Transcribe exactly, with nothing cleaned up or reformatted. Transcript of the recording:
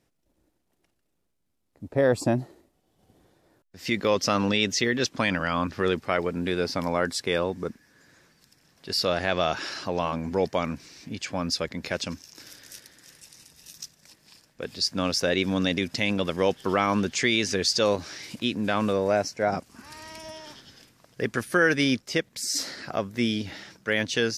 comparison. A few goats on leads here, just playing around. Really probably wouldn't do this on a large scale, but just so I have a, a long rope on each one so I can catch them. But just notice that even when they do tangle the rope around the trees, they're still eating down to the last drop. They prefer the tips of the branches